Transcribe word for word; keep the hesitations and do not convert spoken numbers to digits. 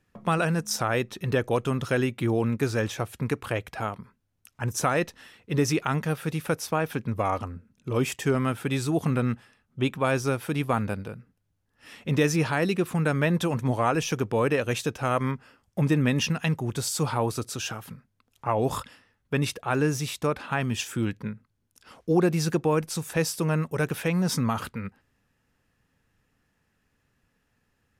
Mal eine Zeit, in der Gott und Religion Gesellschaften geprägt haben. Eine Zeit, in der sie Anker für die Verzweifelten waren, Leuchttürme für die Suchenden, Wegweiser für die Wandernden. In der sie heilige Fundamente und moralische Gebäude errichtet haben, um den Menschen ein gutes Zuhause zu schaffen. Auch wenn nicht alle sich dort heimisch fühlten. Oder diese Gebäude zu Festungen oder Gefängnissen machten.